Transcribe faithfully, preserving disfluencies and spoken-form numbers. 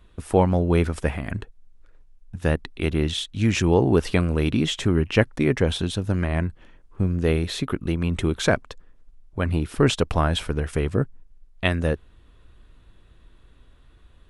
a formal wave of the hand, that it is usual with young ladies to reject the addresses of the man whom they secretly mean to accept, when he first applies for their favor, and that